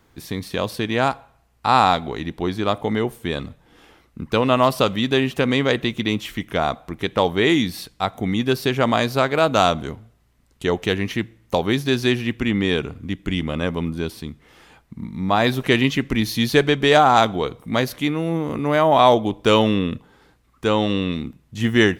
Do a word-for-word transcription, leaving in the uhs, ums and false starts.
essencial seria a água, e depois ir lá comer o feno. Então, na nossa vida, a gente também vai ter que identificar, porque talvez a comida seja mais agradável, que é o que a gente talvez deseje de primeira, de prima, né? Vamos dizer assim. Mas o que a gente precisa é beber a água, mas que não, não é algo tão, tão divertido